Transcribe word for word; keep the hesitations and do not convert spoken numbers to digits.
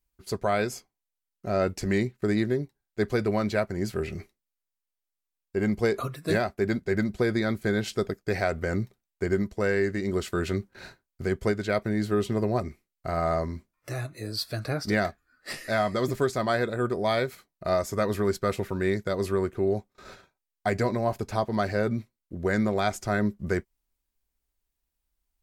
surprise uh, to me for the evening. They played the one Japanese version. They didn't play. Oh, did they? Yeah, they didn't. They didn't play the unfinished that they had been. They didn't play the English version. They played the Japanese version of the one. Um, that is fantastic. Yeah, um, that was the first time I had heard it live. Uh, so that was really special for me. That was really cool. I don't know off the top of my head when the last time they